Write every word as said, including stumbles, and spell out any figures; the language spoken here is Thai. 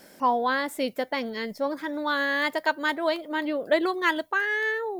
เพราะว่าซีจะแต่งงานช่วงธันวาจะกลับมาด้วยมาอยู่ได้ร่วมงานหรือเปล่า